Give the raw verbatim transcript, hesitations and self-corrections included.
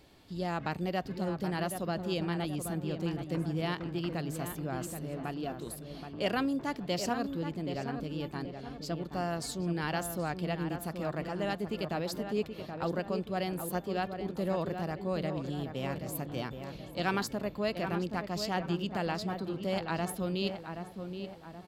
Ia barneratuta duten arazo bati eman nahi izan diote irtenbidea digitalizazioaz baliatuz. Erramintak desagertu egiten dira lantegietan. Segurtasun arazoak eragin ditzake horrek alde batetik eta bestetik aurrekontuaren zati bat urtero horretarako erabili behar izatea. Egamasterrekoek erraminta kaxa digitala asmatu dute arazo honi